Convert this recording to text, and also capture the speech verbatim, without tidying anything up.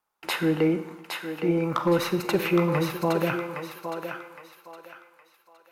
to relate being closest to fearing his father.